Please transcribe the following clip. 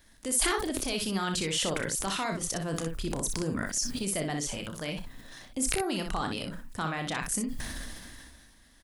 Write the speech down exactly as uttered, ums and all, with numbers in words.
This habit of taking onto your shoulders the harvest of other people's bloomers, he said meditatively, is growing upon you, Comrade Jackson.